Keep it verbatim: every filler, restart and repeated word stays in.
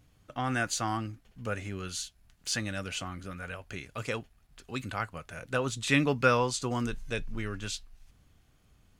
on that song, but he was singing other songs on that L P. Okay, we can talk about that. That was Jingle Bells, the one that, that we were just